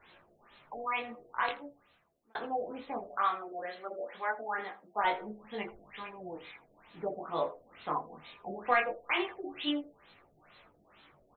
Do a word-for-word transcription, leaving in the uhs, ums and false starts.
on, I just, well, we think um, there's a little bit to work on, but it's an extremely difficult song. And before I get anything to